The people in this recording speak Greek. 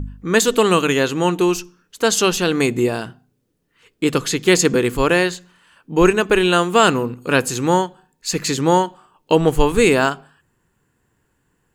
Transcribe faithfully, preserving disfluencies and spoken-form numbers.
μέσω των λογαριασμών τους στα social media. Οι τοξικές συμπεριφορές μπορεί να περιλαμβάνουν ρατσισμό, σεξισμό, ομοφοβία,